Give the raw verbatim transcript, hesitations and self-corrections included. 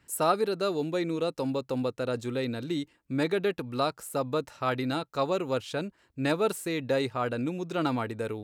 ಸಾವಿರದ ಒಂಬೈನೂರ ತೊಂಬತ್ತೊಂಬತ್ತರ ಜುಲೈನಲ್ಲಿ, ಮೆಗಡೆಟ್ ಬ್ಲಾಕ್ ಸಬ್ಬಥ್ ಹಾಡಿನ cover version never say dye ಹಾಡನ್ನು ಮುದ್ರಣ ಮಾಡಿದರು.